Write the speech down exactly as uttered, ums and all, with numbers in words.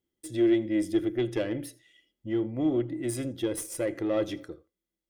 during these difficult times, your mood isn't just psychological.